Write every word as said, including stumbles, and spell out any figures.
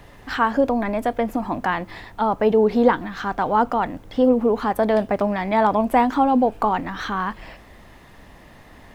นะคะคือตรงนั้นเนี่ยจะเป็นส่วนของการเอ่อไปดูทีหลังนะคะแต่ว่าก่อนที่คุณลูกค้าจะเดินไปตรงนั้นเนี่ยเราต้องแจ้งเข้าระบบก่อนนะคะ